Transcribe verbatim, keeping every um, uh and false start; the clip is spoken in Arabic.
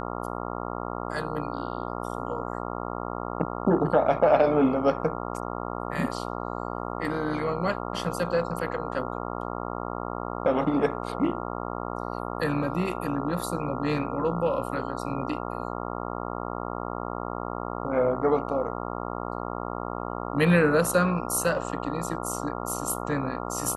علم الخضار. علم النبات. ماشي. المجموعة الشمسية بتاعتنا فيها كام كوكب؟ ثمانية. المضيق اللي بيفصل ما بين أوروبا وأفريقيا اسمه مضيق إيه؟ جبل طارق. مين اللي رسم سقف كنيسة سيستينا؟